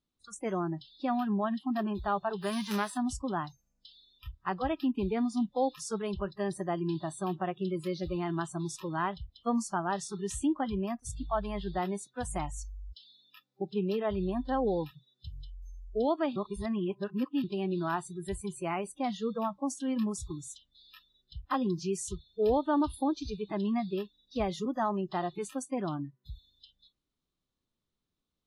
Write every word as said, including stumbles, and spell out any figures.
testosterona, que é um hormônio fundamental para o ganho de massa muscular. Agora que entendemos um pouco sobre a importância da alimentação para quem deseja ganhar massa muscular, vamos falar sobre os cinco alimentos que podem ajudar nesse processo. O primeiro alimento é o ovo. O ovo é rico em tem aminoácidos essenciais que ajudam a construir músculos. Além disso, o ovo é uma fonte de vitamina D, que ajuda a aumentar a testosterona.